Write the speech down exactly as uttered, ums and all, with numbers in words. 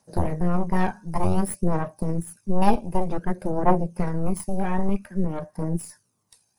belga Dries Mertens né del giocatore di tennis Yannick Mertens.